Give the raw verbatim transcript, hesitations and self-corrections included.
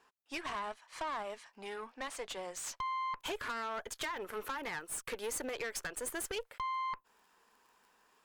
You have five new messages. Hey Carl, it's Jen from Finance. Could you submit your expenses this week?